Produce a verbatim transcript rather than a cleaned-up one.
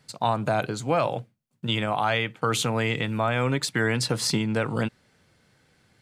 on that as well. You know, I personally, in my own experience, have seen that rent